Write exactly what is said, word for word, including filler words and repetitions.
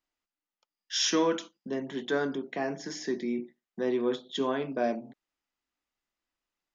Short then returned to Kansas City, where he was joined by